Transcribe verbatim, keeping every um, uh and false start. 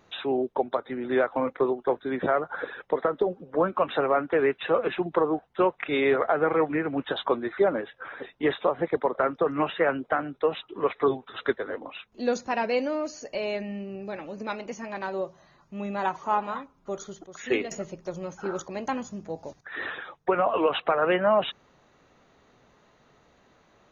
su compatibilidad con el producto a utilizar. Por tanto, un buen conservante, de hecho, es un producto que ha de reunir muchas condiciones y esto hace que, por tanto, no sean tantos los productos que tenemos. Los parabenos, eh, bueno, últimamente se han ganado muy mala fama por sus posibles sí. efectos nocivos. Coméntanos un poco. Bueno, los parabenos